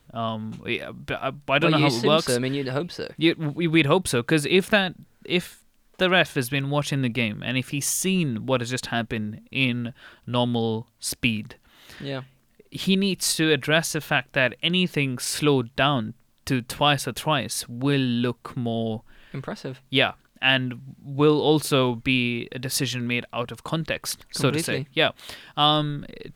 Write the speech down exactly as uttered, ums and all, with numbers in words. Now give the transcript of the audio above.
Um, yeah, but I, I don't well, know how it works. So. I mean, you'd hope so. You, we, we'd hope so, because if that, if the ref has been watching the game and if he's seen what has just happened in normal speed, yeah, he needs to address the fact that anything slowed down to twice or thrice will look more impressive. Yeah. And will also be a decision made out of context, Completely. so to say. Yeah. Um,